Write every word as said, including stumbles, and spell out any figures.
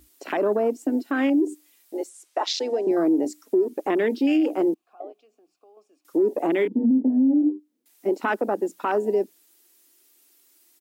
tidal waves sometimes, and especially when you're in this group energy, and colleges and schools is group energy, and talk about this positive